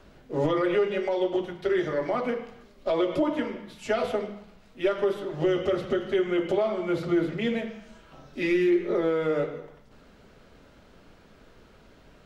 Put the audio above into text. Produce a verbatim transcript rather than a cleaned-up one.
В районі мало бути три громади, але потім з часом якось в перспективний план внесли зміни і е,